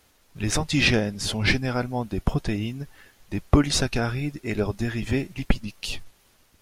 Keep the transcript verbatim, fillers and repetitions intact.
Les antigènes sont généralement des protéines, des polysaccharides et leurs dérivés lipidiques.